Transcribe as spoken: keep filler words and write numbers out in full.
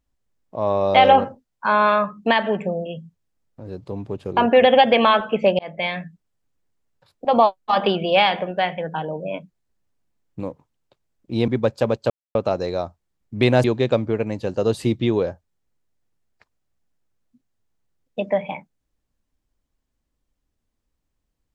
चलो। और आ, मैं पूछूंगी। अच्छा तुम पूछोगे। कंप्यूटर का दिमाग किसे कहते हैं? तो बहुत, बहुत इजी है, तुम तो ऐसे बता लोगे। नो, ये भी बच्चा बच्चा बता देगा। बिना सीपीयू के कंप्यूटर नहीं चलता, तो सीपीयू है। ये तो है।